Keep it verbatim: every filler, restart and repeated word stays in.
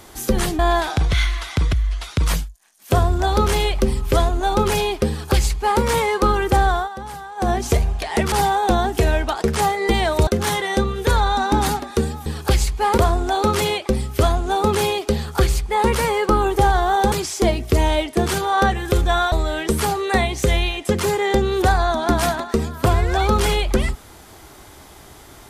Follow me, follow me, aşk benle burada. Şeker ma, gör bak benle olarımda. Aşk ben, follow me, follow me, aşk nerede burada? Şeker tadı var dudağı, olursan her şey tıkırında. Follow me.